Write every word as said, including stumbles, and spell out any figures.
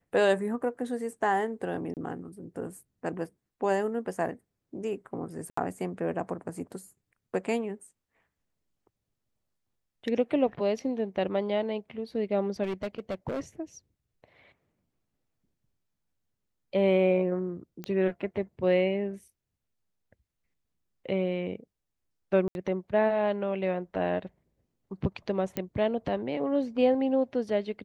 Pero de fijo creo que eso sí está dentro de mis manos. Entonces, tal vez puede uno empezar, di, como se sabe siempre, ¿verdad? Por pasitos pequeños. Yo creo que lo puedes intentar mañana, incluso, digamos, ahorita que te acuestas. Em, yo creo que te puedes eh, dormir temprano, levantar un poquito más temprano también, unos diez minutos ya yo creo